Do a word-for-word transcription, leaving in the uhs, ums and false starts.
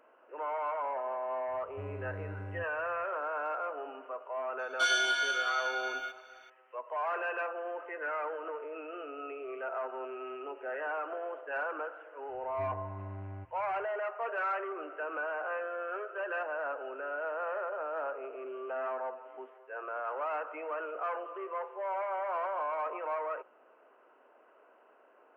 إسرائيل إذ جاءهم فقال له فرعون فقال له فرعون إني لأظنك يا موسى مسحورا قال لقد علمت ما أنزل هؤلاء إلا رب السماوات والأرض بصائر